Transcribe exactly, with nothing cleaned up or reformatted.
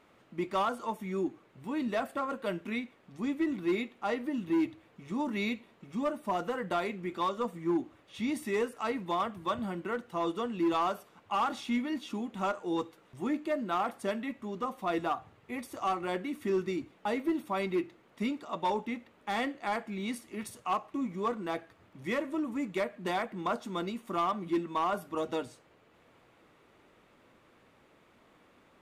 Because of you, we left our country. We will read, I will read. You read, your father died because of you. She says, I want one hundred thousand liras or she will shoot her oath. We cannot send it to the Faila. It's already filthy. I will find it. Think about it, and at least it's up to your neck. Where will we get that much money from? Yilmaz brothers.